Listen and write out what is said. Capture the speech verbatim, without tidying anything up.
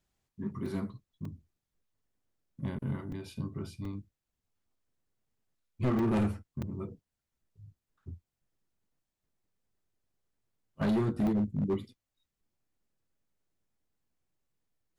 Eu, por exemplo, é, é sempre assim. É verdade, é verdade. Aí eu tive um gosto.